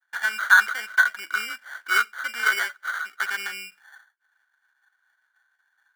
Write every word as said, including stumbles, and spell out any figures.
Han samtidig sagt det ene. Det er ikke fordi, at jeg... Altså, man...